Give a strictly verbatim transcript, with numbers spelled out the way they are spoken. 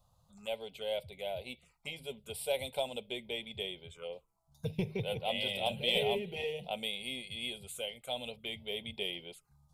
never draft a guy. He he's the, the second coming of Big Baby Davis, yo. That, I'm just I'm being I'm, I mean he he is the second coming of Big Baby Davis.